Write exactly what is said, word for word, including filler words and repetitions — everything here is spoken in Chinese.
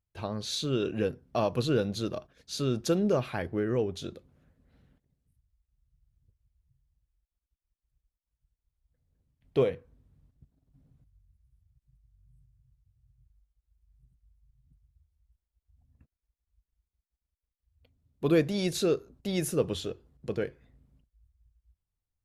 汤是人啊、呃不是人制的，是真的海龟肉制的。对，不对，第一次第一次的不是，不对。